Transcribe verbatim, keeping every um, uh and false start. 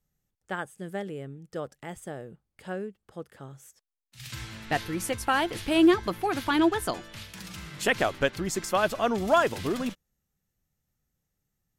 That's novelium dot so, code podcast. Bet three sixty-five is paying out before the final whistle. Check out Bet three sixty-five's unrivaled early